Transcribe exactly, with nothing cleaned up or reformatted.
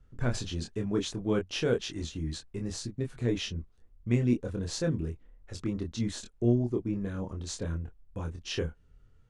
Passages in which the word church is used in this signification merely of an assembly has been deduced all that we now understand by the church.